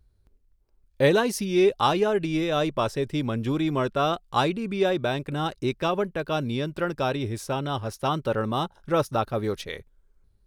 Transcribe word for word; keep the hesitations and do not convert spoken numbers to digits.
એલઆઈસીએ આઈઆરડીએઆઈ પાસેથી મંજૂરી મળતા આઈડીબીઆઈ બેંકના એકાવન ટકા નિયંત્રણકારી હિસ્સાના હસ્તાંતરણમાં રસ દાખવ્યો છે.